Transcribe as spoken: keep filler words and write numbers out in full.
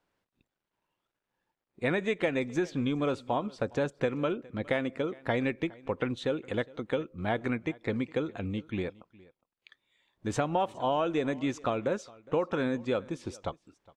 Energy can exist in numerous forms such as thermal, mechanical, kinetic, potential, electrical, magnetic, chemical, and nuclear. The sum of all the energy is called as total energy of the system.